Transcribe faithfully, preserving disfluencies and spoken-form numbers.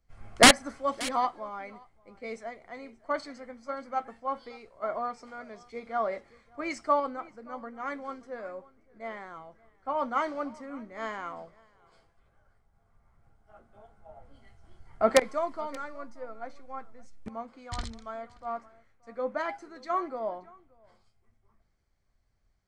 That's the Fluffy Hotline. In case any, any questions or concerns about the Fluffy, or also known as Jake Elliott, please call no, the number nine one two now. Call nine one two now. Okay, don't call nine one two unless you want this monkey on my Xbox to go back to the jungle.